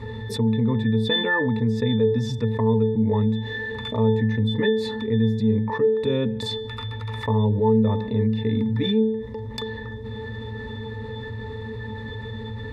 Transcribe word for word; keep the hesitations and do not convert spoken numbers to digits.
So we can go to the sender, we can say that this is the file that we want uh, to transmit. It is the encrypted file one dot m k v.